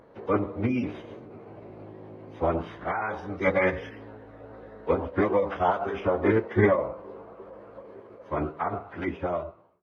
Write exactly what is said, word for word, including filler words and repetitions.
und Mies von Phrasengerecht und bürokratischer Willkür, von amtlicher